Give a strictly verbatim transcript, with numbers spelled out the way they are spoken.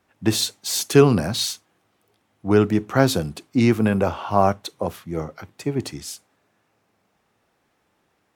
This stillness will be present even in the heart of your activities.